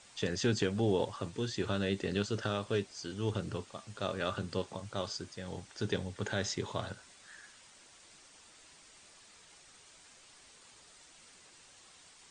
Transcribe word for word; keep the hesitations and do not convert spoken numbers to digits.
选秀节目我很不喜欢的一点就是它会植入很多广告，然后很多广告时间，我这点我不太喜欢。